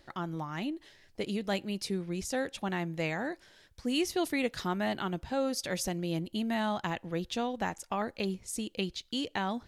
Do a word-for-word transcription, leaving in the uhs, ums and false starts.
online that you'd like me to research when I'm there, please feel free to comment on a post or send me an email at Rachel, that's R A C H E L,